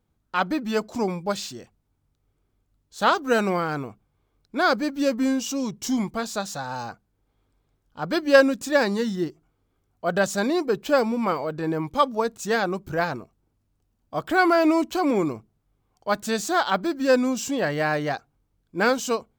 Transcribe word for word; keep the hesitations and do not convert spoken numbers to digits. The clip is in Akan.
Abebie kurom bɔhye. Saa bere no ano, na abebie bi nso tu mpasa saa. Abebie no tiri anya ye. Ɔdasani betwa mu ma ɔde ne mpaboa tia no pira no. Ɔkraman no twa mu no, ɔte sɛ abebie no su yayaaya. Nanso